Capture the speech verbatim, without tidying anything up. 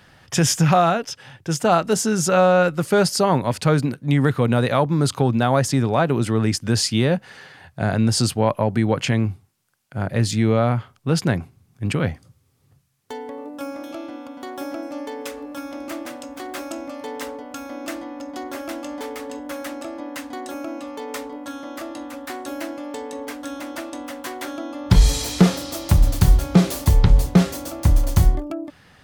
To start, to start, this is uh, the first song off Toe's new record. Now, the album is called Now I See the Light. It was released this year, uh, and this is what I'll be watching uh, as you are listening. Enjoy.